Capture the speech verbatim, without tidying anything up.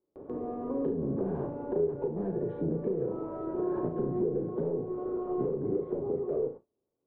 Comadre, si me quiero. Atención del todo. Los míos ojos para